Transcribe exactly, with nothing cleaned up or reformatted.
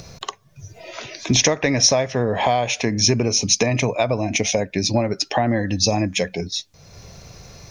Constructing a cipher or hash to exhibit a substantial avalanche effect is one of its primary design objectives.